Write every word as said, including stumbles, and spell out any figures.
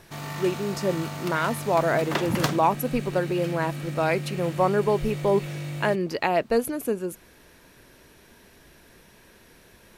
leading to mass water outages. There's lots of people that are being left without, you know, vulnerable people and uh, businesses as